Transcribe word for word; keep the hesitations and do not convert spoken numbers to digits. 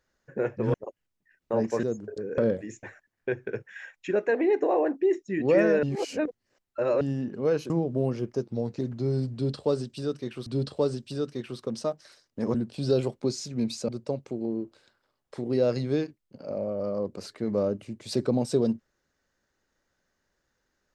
Voilà. Non, Avec Paul, Cédade. euh, One Ouais. Piece. Tu l'as terminé, toi, One Piece? Tu, tu Ouais, es... il- Euh, il- ouais, je- bon, j'ai peut-être manqué deux, deux, trois épisodes, quelque chose, deux, trois épisodes, quelque chose comme ça. Mais ouais, le plus à jour possible, même si ça a de temps pour, euh, pour y arriver. Euh, parce que bah, tu, tu sais comment c'est One